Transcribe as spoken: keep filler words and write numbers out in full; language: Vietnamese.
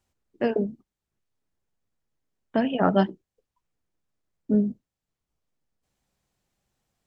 Ừ, tớ hiểu rồi. Ừ.